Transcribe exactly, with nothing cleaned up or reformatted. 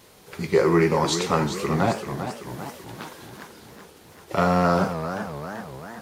You get a really nice tone from that. Uh,